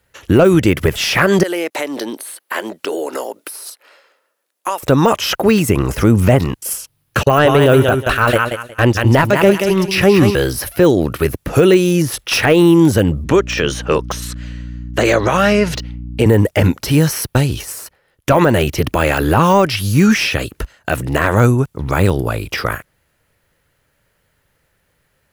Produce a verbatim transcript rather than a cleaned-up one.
loaded with chandelier pendants and doorknobs. After much squeezing through vents, climbing, climbing over, over pallets, and, and navigating, navigating chambers filled with pulleys, chains, and butcher's hooks, they arrived in an emptier space, dominated by a large U-shape of narrow railway track.